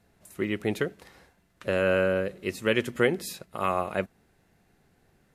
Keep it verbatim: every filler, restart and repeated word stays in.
three D printer. Uh, it's ready to print. Uh, I've